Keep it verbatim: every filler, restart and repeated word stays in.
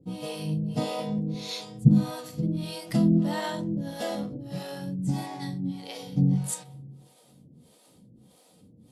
Don't think about the world tonight. It's